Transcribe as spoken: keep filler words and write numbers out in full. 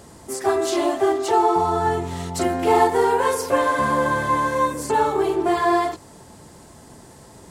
Come share the joy together as friends, knowing that